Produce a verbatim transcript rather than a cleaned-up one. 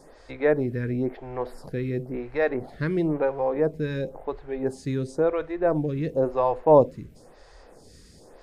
دیگری در یک نسخه دیگری همین روایت خطبه سی و سه رو دیدم با یه اضافاتی.